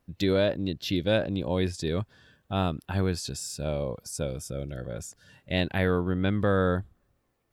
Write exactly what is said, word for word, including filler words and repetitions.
do it and you achieve it, and you always do. Um, I was just so, so, so nervous. And I remember